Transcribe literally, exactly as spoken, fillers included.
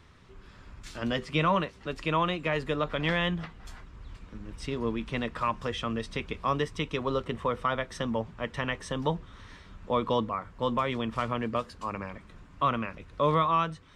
And let's get on it. Let's get on it, guys. Good luck on your end. And let's see what we can accomplish on this ticket. On this ticket, we're looking for a five X symbol, a ten X symbol, or gold bar. Gold bar, you win five hundred bucks automatic. Automatic. Overall odds,